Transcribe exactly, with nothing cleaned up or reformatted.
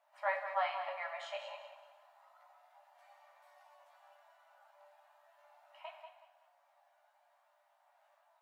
throat plate of your machine.